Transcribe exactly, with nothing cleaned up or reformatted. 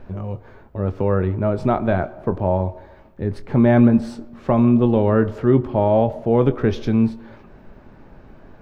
you know, or authority. No, it's not that for Paul. It's commandments from the Lord through Paul for the Christians